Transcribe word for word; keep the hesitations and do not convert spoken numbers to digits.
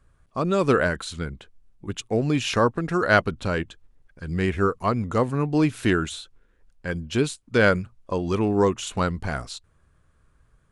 Another accident, which only sharpened her appetite and made her ungovernably fierce, and just then a little roach swam past.